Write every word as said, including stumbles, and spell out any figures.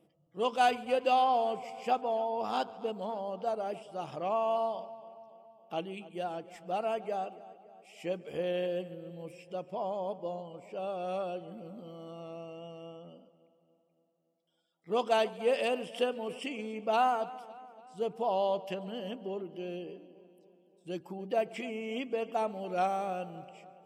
رقیه داشت شباهت به مادرش زهرا، علی اکبر اگر شبه مصطفی باشد. رقیه ارث مصیبت ز فاطمه برده، ز کودکی به غم و رنج